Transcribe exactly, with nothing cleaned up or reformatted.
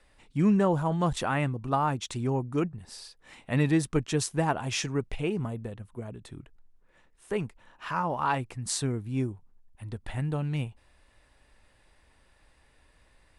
You know how much I am obliged to your goodness, and it is but just that I should repay my debt of gratitude. Think how I can serve you, and depend on me."